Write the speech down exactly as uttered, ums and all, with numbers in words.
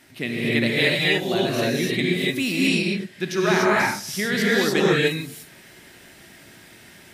can get a handful of lettuce and you can feed the giraffes. Here's Corbin